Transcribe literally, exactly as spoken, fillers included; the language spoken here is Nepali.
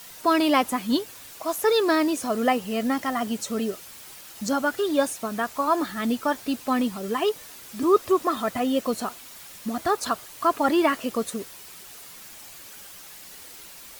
पणेलाई चाहिँ कसरी मानिसहरूलाई हेर्नका लागि छोडियो, जबकि यसभन्दा कम हानिकर टिप्पणीहरूलाई द्रुत रूपमा हटाइएको छ। म त छक्क परिराखेको छु।